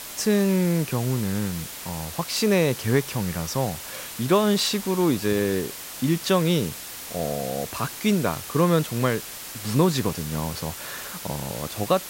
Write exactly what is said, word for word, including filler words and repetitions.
같은 경우는 어 확신의 계획형이라서 이런 식으로 이제 일정이 어 바뀐다 그러면 정말 무너지거든요. 그래서 어 저 같은